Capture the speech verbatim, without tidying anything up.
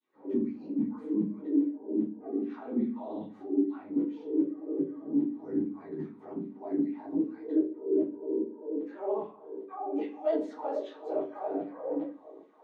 How do we eat food? How do we evolve language? Where did pride come from? Why do we have pride? They're all immense questions out there.